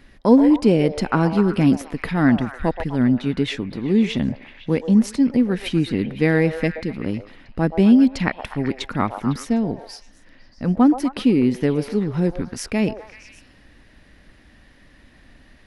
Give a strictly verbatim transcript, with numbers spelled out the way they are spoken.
All who dared to argue against the current of popular and judicial delusion were instantly refuted very effectively by being attacked for witchcraft themselves, and once accused there was little hope of escape.